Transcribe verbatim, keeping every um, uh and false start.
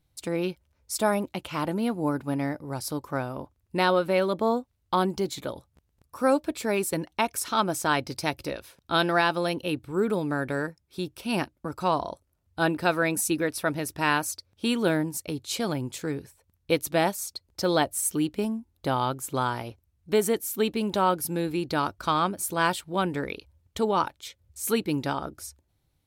starring Academy Award winner Russell Crowe. Now available on digital. Crowe portrays an ex-homicide detective, unraveling a brutal murder he can't recall. Uncovering secrets from his past, he learns a chilling truth. It's best to let sleeping dogs lie. Visit sleepingdogsmovie.com slash Wondery to watch Sleeping Dogs,